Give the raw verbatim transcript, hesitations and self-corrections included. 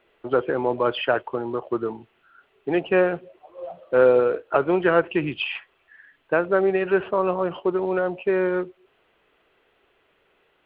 البته ما باید شک کنیم به خودمون، اینه که از اون جهت که هیچ. در زمینه رسانه های خودمونم که